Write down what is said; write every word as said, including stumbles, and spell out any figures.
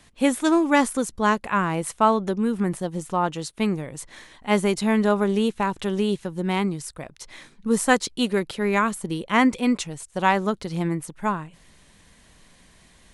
His little restless black eyes followed the movements of his lodger's fingers as they turned over leaf after leaf of the manuscript, with such eager curiosity and interest that I looked at him in surprise.